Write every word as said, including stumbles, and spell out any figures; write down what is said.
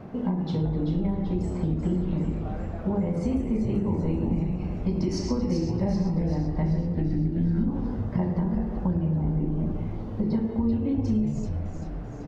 अब जब दुनिया की स्थिति है वो ऐसी स्थिति हो गई है कि जिसको देखकर हमें लगता है कि दुनिया खत्म होने वाली है। तो जब कोई भी चीज़